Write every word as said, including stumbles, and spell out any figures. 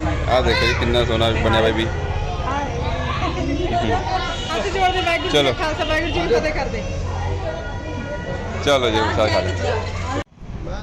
आ देखो जी कितना सोना बनया भाई भी। चलो चलो जी खा ले।